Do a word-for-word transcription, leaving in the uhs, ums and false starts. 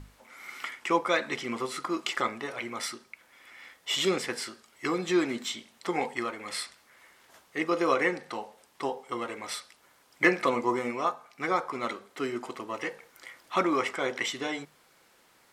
教会歴に基づく期間であります。四旬節よんじゅうにちとも言われます。英語ではレントと呼ばれます。レントの語源は長くなるという言葉で、春を控えて次第に